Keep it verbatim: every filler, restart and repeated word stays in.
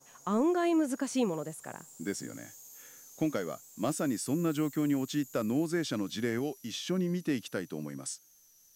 案外難しいものですから。ですよね。今回はまさにそんな状況に陥った納税者の事例を一緒に見ていきたいと思います。